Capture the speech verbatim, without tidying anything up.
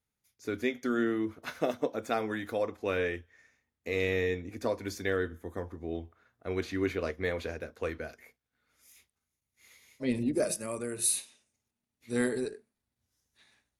So think through a time where you called a play, and you can talk through the scenario if you feel comfortable, in which you wish you're like, man, I wish I had that play back. I mean, you guys know there's there